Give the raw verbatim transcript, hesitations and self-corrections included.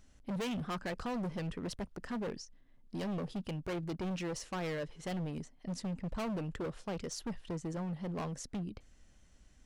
In vain Hawkeye called to him to respect the covers. The young Mohican braved the dangerous fire of his enemies, and soon compelled them to a flight as swift as his own headlong speed.